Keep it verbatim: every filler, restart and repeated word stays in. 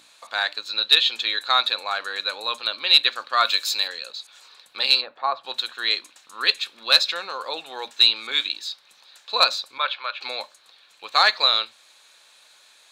Pack is an addition to your content library that will open up many different project scenarios, making it possible to create rich Western or Old World themed movies, plus much, much more. With iClone,